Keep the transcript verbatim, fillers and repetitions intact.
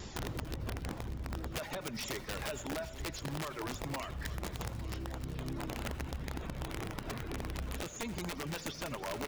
The Heaven Shaker has left its murderous mark. The sinking of the Mississinawa